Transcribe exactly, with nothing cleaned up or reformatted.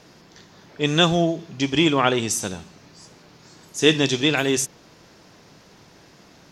إنه جبريل عليه السلام. سيدنا جبريل عليه السلام